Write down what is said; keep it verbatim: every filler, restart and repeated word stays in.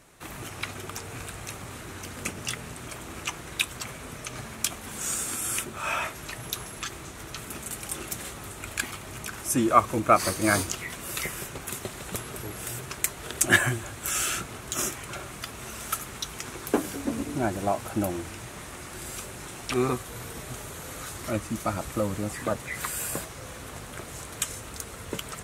xì ở cùng tập tại ngày ngàyจะเลาะขนมเออไอ้ที่ปลาหับโลที่มันสบัด